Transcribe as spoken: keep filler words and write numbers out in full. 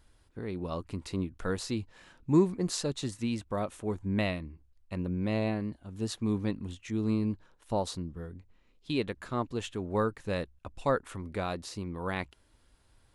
Very well, continued Percy. Movements such as these brought forth men, and the man of this movement was Julian Felsenburgh. He had accomplished a work that, apart from God, seemed miraculous.